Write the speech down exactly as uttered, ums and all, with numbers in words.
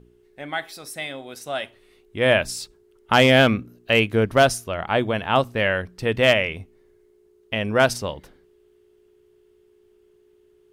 And Microsoft saying it was like, yes, I am a good wrestler. I went out there today and wrestled.